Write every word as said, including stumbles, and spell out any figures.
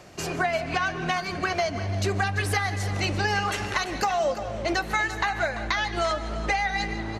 Brave young men and women to represent the blue and gold in the first ever annual Barron